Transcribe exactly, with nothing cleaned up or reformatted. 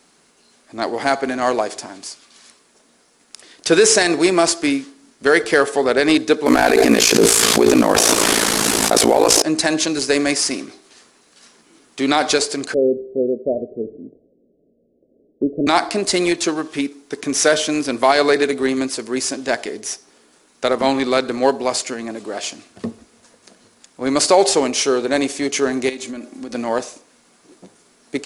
And that will happen in our lifetimes. To this end, we must be very careful that any diplomatic initiative with the North, as well as intentioned as they may seem, do not just encourage further provocation. We cannot continue to repeat the concessions and violated agreements of recent decades that have only led to more blustering and aggression. We must also ensure that any future engagement with the North